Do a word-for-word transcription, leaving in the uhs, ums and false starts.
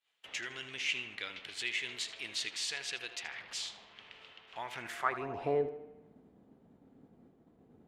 German machine gun positions in successive attacks, often fighting hand